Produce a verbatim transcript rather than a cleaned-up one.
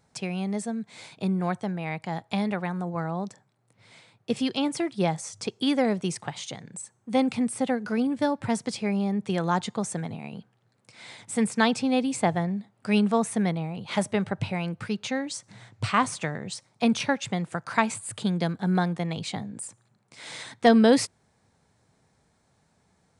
Tarianism in North America and around the world? If you answered yes to either of these questions, then consider Greenville Presbyterian Theological Seminary. Since nineteen eighty-seven, Greenville Seminary has been preparing preachers, pastors, and churchmen for Christ's kingdom among the nations. Though most